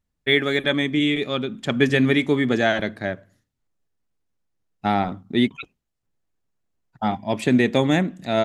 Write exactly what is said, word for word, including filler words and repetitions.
Parade वगैरह में भी, और छब्बीस जनवरी को भी बजाय रखा है। हाँ तो ये, हाँ ऑप्शन देता हूँ मैं।